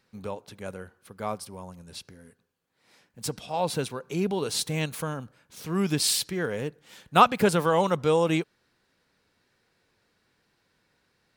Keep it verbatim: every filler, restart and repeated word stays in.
and built together for God's dwelling in the Spirit. And so Paul says we're able to stand firm through the Spirit, not because of our own ability,